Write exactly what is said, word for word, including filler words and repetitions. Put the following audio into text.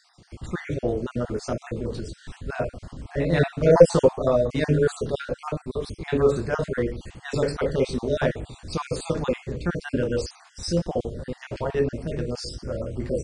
three-fold number of something, which is that. And, and but also uh, the inverse of the inverse of death rate is expectation of life. So it's simply it turns into this simple. I didn't think of this uh, because